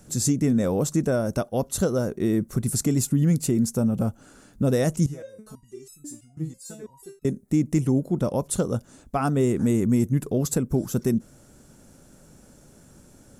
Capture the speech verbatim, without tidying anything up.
Så C D'en er jo også det, der, der optræder øh, på de forskellige streamingtjenester, når der, når der er de her compilations af julehits, så er det ofte den, det, det logo, der optræder, bare med, med, med et nyt årstal på, så den